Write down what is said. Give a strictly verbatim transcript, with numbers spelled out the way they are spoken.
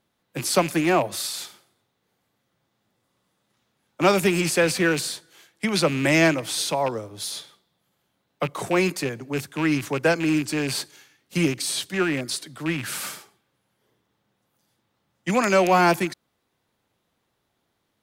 and something else. Another thing he says here is he was a man of sorrows, acquainted with grief. What that means is he experienced grief. You wanna know why I think